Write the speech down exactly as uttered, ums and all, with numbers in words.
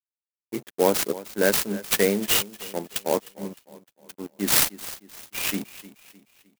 It was a pleasant change from talking to his sheep.